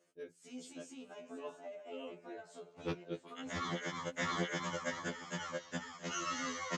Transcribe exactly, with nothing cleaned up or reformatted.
Sì, sì, sì, ma è quella, è, è quella sottile.